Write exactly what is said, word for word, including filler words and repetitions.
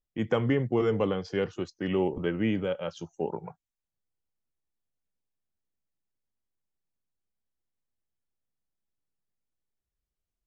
y también pueden balancear su estilo de vida a su forma.